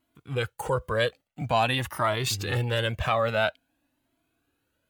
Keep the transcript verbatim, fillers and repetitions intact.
the corporate body of Christ, mm-hmm. and then empower that